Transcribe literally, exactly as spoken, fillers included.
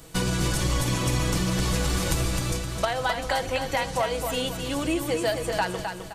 biomedical think tank policy Curie से ताल्लुक